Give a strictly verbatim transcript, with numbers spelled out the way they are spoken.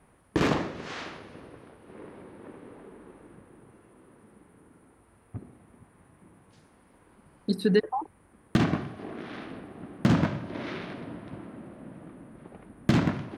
Il se défend?